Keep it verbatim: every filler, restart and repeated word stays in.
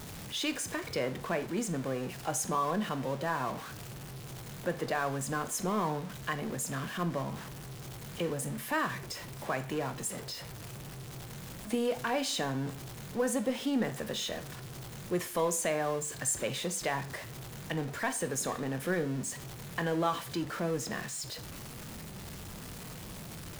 She expected, quite reasonably, a small and humble Tao. But the Tao was not small, and it was not humble. It was, in fact, quite the opposite. The Aishun was a behemoth of a ship, with full sails, a spacious deck, an impressive assortment of rooms, and a lofty crow's nest.